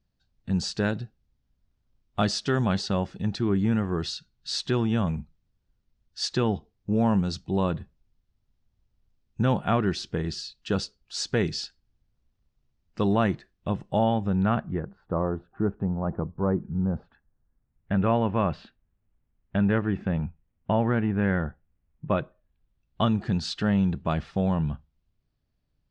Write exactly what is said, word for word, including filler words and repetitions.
Instead, I stir myself into a universe still young, still warm as blood. No outer space, just space. The light of all the not yet stars drifting like a bright mist, and all of us, and everything already there, but unconstrained by form.